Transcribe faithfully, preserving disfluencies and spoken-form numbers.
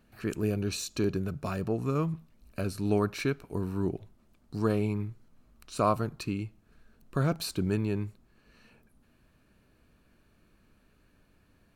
accurately understood in the Bible, though, as lordship or rule, reign, sovereignty, perhaps dominion.